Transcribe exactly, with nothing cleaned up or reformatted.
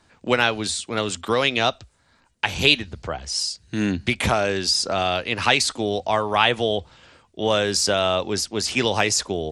when I was when I was growing up, I hated the press hmm. because uh, in high school our rival was uh, was was Hilo High School,